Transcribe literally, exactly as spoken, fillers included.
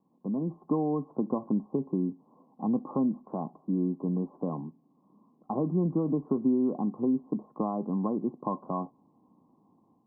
the many scores for Gotham City, and the Prince tracks used in this film. I hope you enjoyed this review, and please subscribe and rate this podcast.